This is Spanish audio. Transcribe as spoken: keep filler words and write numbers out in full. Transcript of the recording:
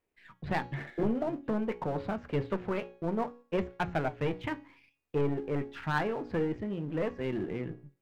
O sea, un montón de cosas, que esto fue, uno es hasta la fecha, el, el trial, se dice en inglés, el, el